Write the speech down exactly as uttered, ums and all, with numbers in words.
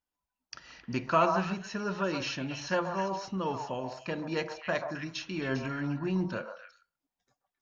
Because of its elevation, several snowfalls can be expected each year during winter.